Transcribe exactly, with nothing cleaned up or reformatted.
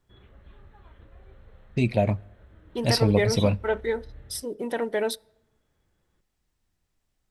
Sí, claro, eso es lo Interrumpieron sus principal. propios, sí, interrumpieron